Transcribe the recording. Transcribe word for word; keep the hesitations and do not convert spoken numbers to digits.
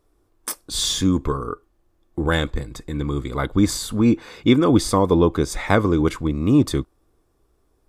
super rampant in the movie. Like we we even though we saw the locusts heavily, which we need to,